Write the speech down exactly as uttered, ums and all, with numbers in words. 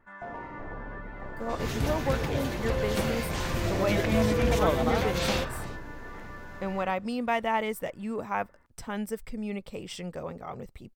Girl, if you're working your business the way that you should be working your business, and what I mean by that is that you have tons of communication going on with people.